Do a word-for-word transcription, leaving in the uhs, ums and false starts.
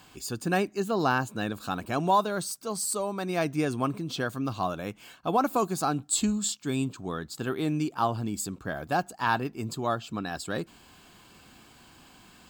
So tonight is the last night of Hanukkah, and while there are still so many ideas one can share from the holiday, I want to focus on two strange words that are in the Al Hanisim prayer. That's added into our Shemona Esrei.